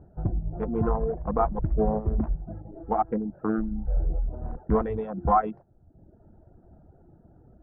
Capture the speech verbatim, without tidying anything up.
Let me know about my form, what I can improve. If you want any advice,